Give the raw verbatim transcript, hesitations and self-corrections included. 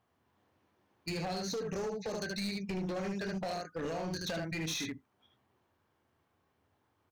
He also drove for the team in Donington Park around the championship.